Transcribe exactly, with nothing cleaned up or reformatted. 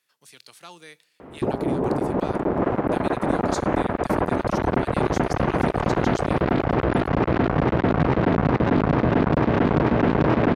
un cierto fraude y él no ha querido participar. También he tenido ocasión de defender a otros compañeros que estaban haciendo las cosas bien.